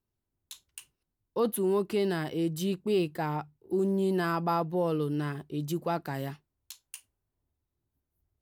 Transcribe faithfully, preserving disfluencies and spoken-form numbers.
Otu nwoke na-eji kpee ka unyi na-agba bọọlụ na-ejikwa ka ya.